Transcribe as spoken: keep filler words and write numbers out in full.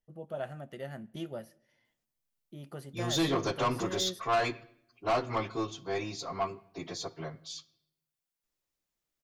para esas materias antiguas y cositas Usage así. of the term to Entonces, describe large molecules varies among the disciplines.